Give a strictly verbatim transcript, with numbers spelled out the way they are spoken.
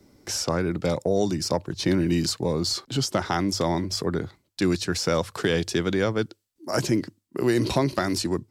excited about all these opportunities was just the hands-on sort of do-it-yourself creativity of it. I think in punk bands you would